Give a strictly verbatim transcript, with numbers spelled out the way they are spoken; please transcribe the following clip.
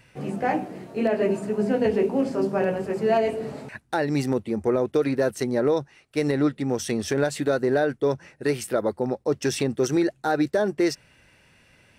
fiscal y la redistribución de recursos para nuestras ciudades. Al mismo tiempo, la autoridad señaló que en el último censo en la ciudad del Alto registraba como ochocientos mil habitantes.